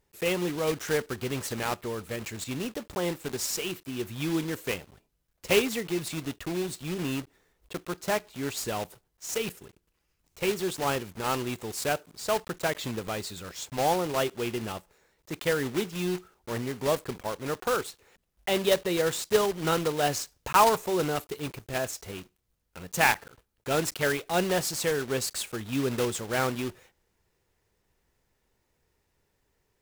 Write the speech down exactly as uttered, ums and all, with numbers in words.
family road trip or getting some outdoor adventures, you need to plan for the safety of you and your family. Taser gives you the tools you need to protect yourself safely. Taser's line of non-lethal self-protection devices are small and lightweight enough to carry with you or in your glove compartment or purse, and yet they are still nonetheless powerful enough to incapacitate an attacker. Guns carry unnecessary risks for you and those around you,